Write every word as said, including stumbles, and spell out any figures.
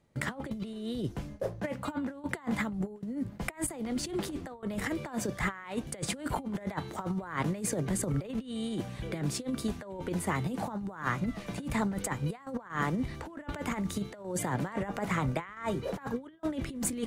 เข้ากันดีเกร็ดความรู้การทำวุ้นการใส่น้ำเชื่อมคีโตในขั้นตอนสุดท้ายจะช่วยคุมระดับความหวานในส่วนผสมได้ดีน้ำเชื่อมคีโตเป็นสารให้ความหวานที่ทำมาจากหญ้าหวานผู้รับประทานคีโตสามารถรับประทานได้ตักวุ้นลงในพิมพ์ซิลิ